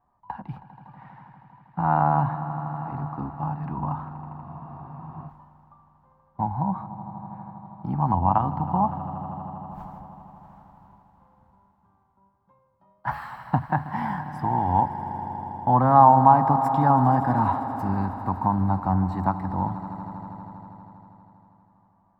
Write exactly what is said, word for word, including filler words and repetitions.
たり、あー体力奪われるわ。おほ、今の笑うとこそう、俺はお前と付き合う前からずっとこんな感じだけど。